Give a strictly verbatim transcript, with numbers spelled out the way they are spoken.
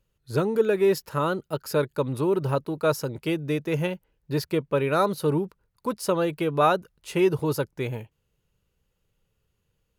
ज़ंग लगे स्थान अक्सर कमज़ोर धातु का संकेत देते हैं, जिसके परिणामस्वरूप कुछ समय के बाद छेद हो सकते हैं।